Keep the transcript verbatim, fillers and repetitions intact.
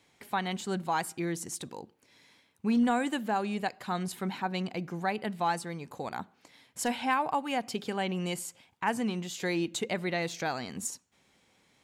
financial advice irresistible. We know the value that comes from having a great advisor in your corner. So how are we articulating this as an industry to everyday Australians?